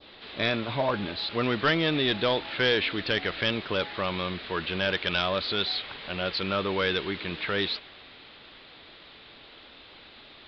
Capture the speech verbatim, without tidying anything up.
and hardness. When we bring in the adult fish, we take a fin clip from them for genetic analysis, and that's another way that we can trace